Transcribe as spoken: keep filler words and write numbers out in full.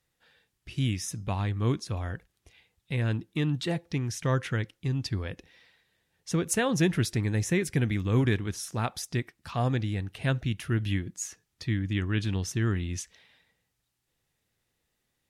piece by Mozart and injecting Star Trek into it. So it sounds interesting, and they say it's going to be loaded with slapstick comedy and campy tributes to the original series.